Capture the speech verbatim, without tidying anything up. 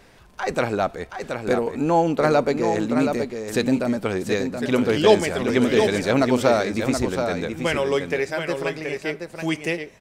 Hay traslape, hay traslape, pero no un traslape que no es el límite setenta metros de, de, de kilómetros de diferencia. Es una cosa difícil de entender. Bueno, lo interesante, Franklin, es que fuiste